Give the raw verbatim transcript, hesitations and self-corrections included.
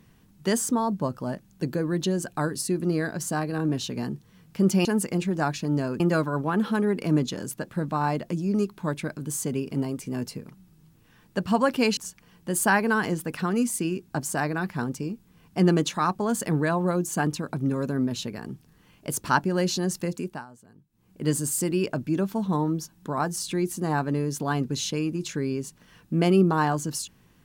This small booklet, The Goodridge's Art Souvenir of Saginaw, Michigan, contains an introduction note and over one hundred images that provide a unique portrait of the city in nineteen oh two. The publication says that Saginaw is the county seat of Saginaw County and the metropolis and railroad center of northern Michigan. Its population is fifty thousand. It is a city of beautiful homes, broad streets and avenues lined with shady trees, many miles of streets.